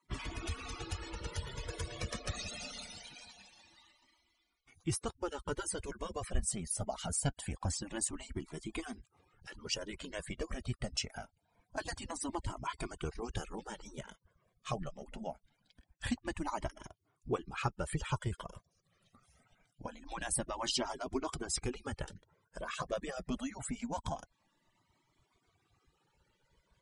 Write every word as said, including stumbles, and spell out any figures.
استقبل قداسة البابا فرانسيس صباح السبت في قصر الرسولي بالفاتيكان المشاركين في دورة التنشئة التي نظمتها محكمة الروتا الرومانية حول موضوع خدمة العدالة والمحبة في الحقيقة. وللمناسبة وجه الأب الأقدس كلمة رحب بها بضيوفه وقال: